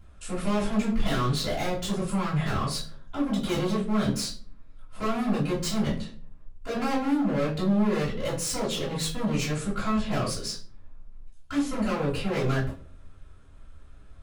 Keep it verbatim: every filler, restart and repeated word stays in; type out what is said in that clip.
For five hundred pounds to add to the farmhouse, I would get it at once, for I am a good tenant. But my landlord demurred at such an expenditure for cot houses. I think I will carry my